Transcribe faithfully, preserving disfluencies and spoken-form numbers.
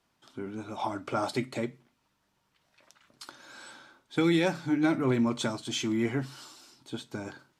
So there's a hard plastic type. So yeah, not really much else to show you here. Just uh,